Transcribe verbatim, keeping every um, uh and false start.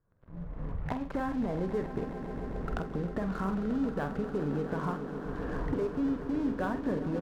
H R manager سے اپنی تنخواہ میں اضافے کے لیے کہا، لیکن اس نے انکار کر دیا